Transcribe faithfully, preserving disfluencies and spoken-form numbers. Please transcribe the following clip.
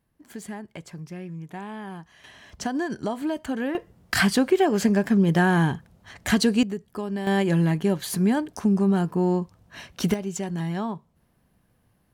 부산 애청자입니다. 저는 러브레터를 가족이라고 생각합니다. 가족이 늦거나 연락이 없으면 궁금하고 기다리잖아요.